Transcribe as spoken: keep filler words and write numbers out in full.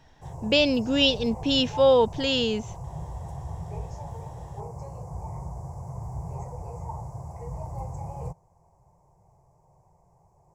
Bin green in P four, please.